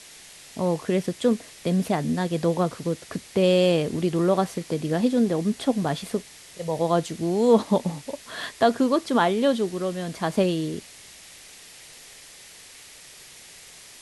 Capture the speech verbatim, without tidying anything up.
어, 그래서 좀 냄새 안 나게 너가 그거 그때 우리 놀러 갔을 때 네가 해줬는데 엄청 맛있었게 먹어가지고 나 그것 좀 알려줘 그러면 자세히.